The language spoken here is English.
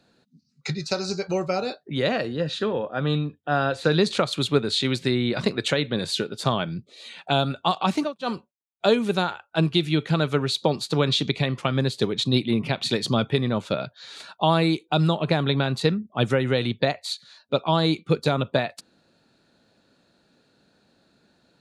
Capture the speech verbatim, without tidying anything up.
Could you tell us a bit more about it? Yeah, yeah, sure. I mean, uh, so Liz Truss was with us. She was the, I think, the trade minister at the time. Um, I, I think I'll jump over that and give you a kind of a response to when she became prime minister, which neatly encapsulates my opinion of her. I am not a gambling man, Tim. I very rarely bet, but I put down a bet